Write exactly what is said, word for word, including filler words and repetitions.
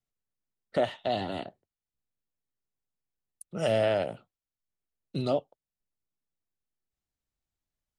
Eh, eh, no.